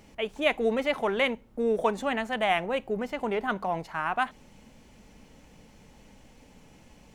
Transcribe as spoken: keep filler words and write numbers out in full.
ไอ้เหี้ยกูไม่ใช่คนเล่นกูคนช่วยนักแสดงเว้ยกูไม่ใช่คนที่ทำกองช้าปะ